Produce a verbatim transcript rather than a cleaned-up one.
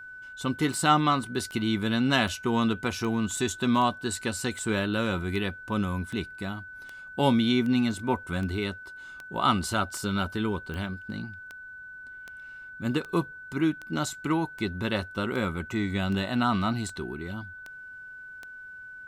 som tillsammans beskriver en närstående persons systematiska sexuella övergrepp på en ung flicka, omgivningens bortvändhet och ansatserna till återhämtning. Men det uppbrutna språket berättar övertygande en annan historia.